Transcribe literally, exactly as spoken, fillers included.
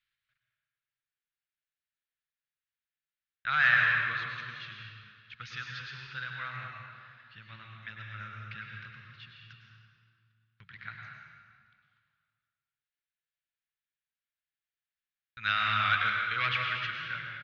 Ah, é, um negócio muito divertido. Tipo assim, eu não sei se eu voltaria a morar lá. Porque minha namorada não quer voltar pra Curitiba, então. Complicado. Não, eu, eu acho que Curitiba é melhor.